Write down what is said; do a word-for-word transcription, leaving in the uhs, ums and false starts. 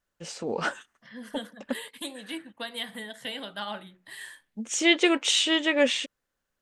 素。你这个观点很很有道理。其实这个吃这个是